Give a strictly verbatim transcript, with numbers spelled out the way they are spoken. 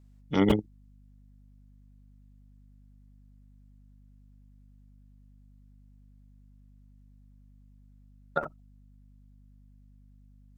إمم. نعم.